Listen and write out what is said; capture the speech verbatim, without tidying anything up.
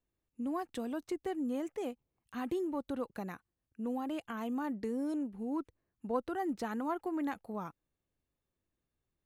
ᱱᱚᱶᱟ ᱪᱚᱞᱚᱛ ᱪᱤᱛᱟᱹᱨ ᱧᱮᱞᱛᱮ ᱟᱹᱰᱤᱧ ᱵᱚᱛᱚᱨᱚᱜ ᱠᱟᱱᱟ ᱾ ᱱᱚᱶᱟ ᱨᱮ ᱟᱭᱢᱟ ᱰᱟᱹᱱ, ᱵᱷᱩᱛ, ᱵᱚᱛᱚᱨᱟᱱ ᱡᱟᱱᱣᱟᱨ ᱠᱚ ᱢᱮᱱᱟᱜ ᱠᱚᱣᱟ ᱾